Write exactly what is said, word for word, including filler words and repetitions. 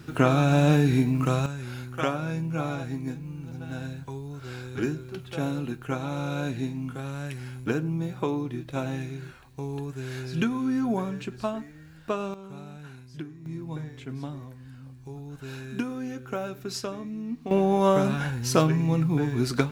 Crying, crying, crying, crying in the night. Oh, little child is crying, crying. Let me hold you tight. Oh, do you want your papa? Do you want your mom? Oh, do you cry for someone, someone who is gone?